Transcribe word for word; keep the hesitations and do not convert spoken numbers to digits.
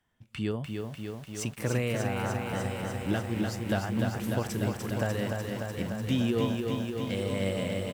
Pio, pio, pio, pio, si crea, si crea la curiosità, non per forza di portare il Dio e